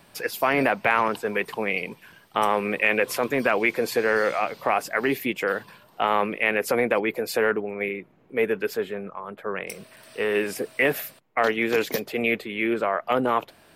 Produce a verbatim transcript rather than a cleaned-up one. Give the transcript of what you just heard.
It's finding that balance in between. Um, and it's something that we consider uh, across every feature. Um, and it's something that we considered when we made the decision on terrain, is if our users continue to use our unoptimized